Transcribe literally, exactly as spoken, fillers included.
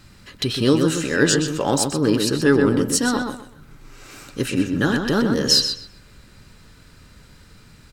to heal the fears and false beliefs of their wounded self. If you've not done this,